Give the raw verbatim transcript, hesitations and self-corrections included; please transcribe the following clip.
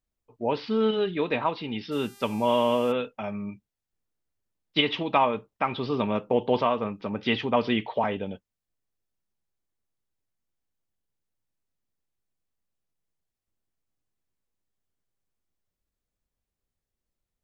我是有点好奇你是怎么嗯接触到，当初是怎么多多少怎怎么接触到这一块的呢？